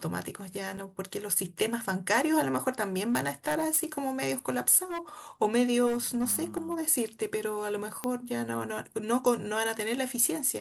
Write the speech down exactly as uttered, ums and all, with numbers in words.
automáticos, ya no, porque los sistemas bancarios a lo mejor también van a estar así como medios colapsados o medios, no sé cómo decirte, pero a lo mejor ya no, no, no, con- no van a tener la eficiencia.